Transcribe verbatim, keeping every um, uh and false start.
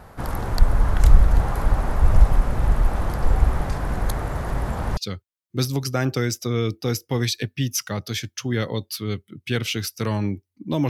Bez dwóch zdań to jest, to jest powieść epicka, to się czuje od pierwszych stron, no